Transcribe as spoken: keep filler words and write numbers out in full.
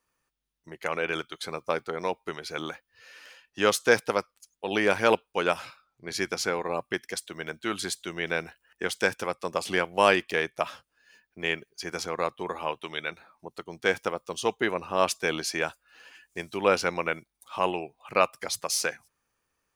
mikä on edellytyksenä taitojen oppimiselle. Jos tehtävät on liian helppoja, niin siitä seuraa pitkästyminen, tylsistyminen. Jos tehtävät on taas liian vaikeita, niin siitä seuraa turhautuminen. Mutta kun tehtävät on sopivan haasteellisia, niin tulee semmoinen halu ratkaista se.